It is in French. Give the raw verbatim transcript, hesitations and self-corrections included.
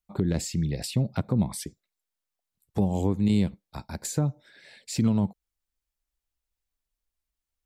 que l'assimilation a commencé. Pour en revenir à A X A, si l'on en